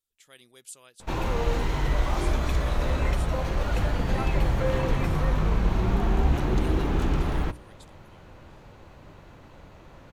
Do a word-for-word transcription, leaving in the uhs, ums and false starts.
trading websites.